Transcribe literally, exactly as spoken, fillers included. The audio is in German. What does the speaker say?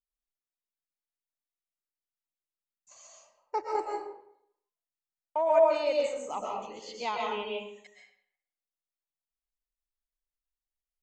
Oh nee, das ist auch eklig. Ja, nee.